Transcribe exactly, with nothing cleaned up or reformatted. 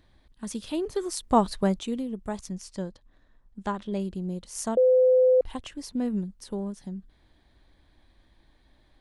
As he came to the spot where Julie Le Breton stood, that lady made a sudden, impetuous movement towards him.